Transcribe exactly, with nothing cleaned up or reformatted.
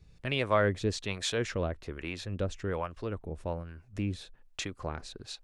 Many of our existing social activities, industrial and political, fall in these two classes.